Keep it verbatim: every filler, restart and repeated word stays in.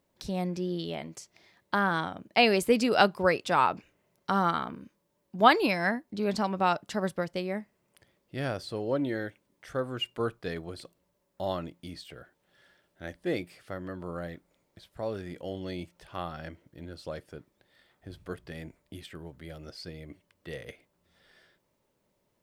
candy. And um, anyways, they do a great job. Um, one year, do you want to tell them about Trevor's birthday year? Yeah, so one year, Trevor's birthday was on Easter. And I think, if I remember right, it's probably the only time in his life that his birthday and Easter will be on the same day.